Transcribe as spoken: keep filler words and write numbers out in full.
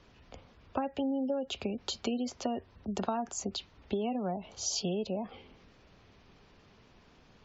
Папины дочки, четыреста двадцать первая серия.